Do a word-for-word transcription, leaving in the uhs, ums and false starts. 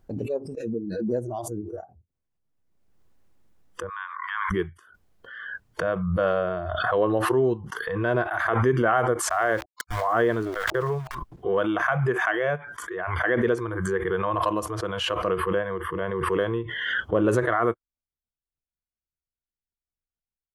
انت كده بتتعب الجهاز العصبي بتاعك. تمام، جامد جدا. طب هو المفروض ان انا احدد لي عدد ساعات معينه اذاكرهم، ولا احدد حاجات يعني الحاجات دي لازم انا تتذاكر ان انا اخلص مثلا الشابتر الفلاني والفلاني والفلاني، ولا اذاكر عدد